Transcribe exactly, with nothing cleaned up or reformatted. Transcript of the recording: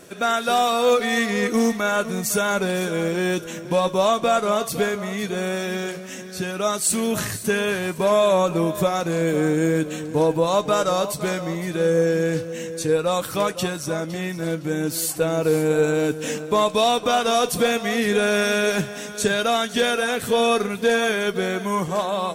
بلایی اومد سرت بابا برات بمیره، چرا سوخته بال و فرت بابا برات بمیره، چرا خاک زمین بسترت بابا برات بمیره، چرا گره خورده به موها